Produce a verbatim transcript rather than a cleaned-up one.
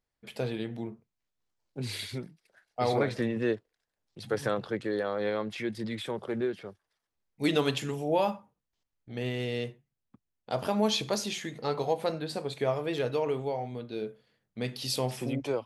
Putain, j'ai les boules. Ah C'est pour ça que ouais. je t'ai dit, il se passait un truc, il y a- il y avait un petit jeu de séduction entre les deux, tu vois. Oui, non, mais tu le vois, mais après, moi, je sais pas si je suis un grand fan de ça parce que Harvey, j'adore le voir en mode euh, mec qui s'en fout. Séducteur.